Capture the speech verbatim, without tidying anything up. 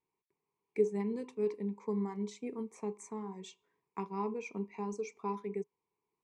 Gesendet wird in Kurmandschi und Zazaisch, arabisch- und persischsprachige